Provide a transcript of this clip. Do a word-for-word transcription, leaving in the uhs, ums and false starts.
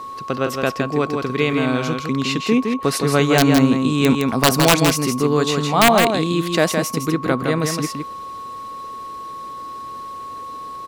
По двадцать пятый год это время жуткой нищеты послевоенной, и возможностей было очень мало, и в частности были проблемы с